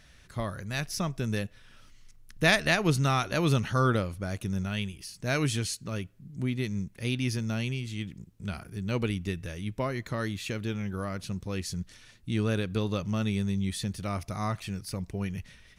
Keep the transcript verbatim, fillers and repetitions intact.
car. And that's something that that that was not that was unheard of back in the nineties. That was just like we didn't eighties and nineties. You no nobody did that. You bought your car, you shoved it in a garage someplace, and you let it build up money, and then you sent it off to auction at some point.